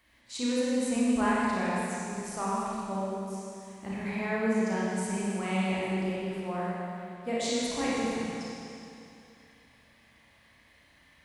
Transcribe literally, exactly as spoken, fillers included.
She was in the same black dress with the soft folds, and her hair was done the same way as the day before, yet she was quite different.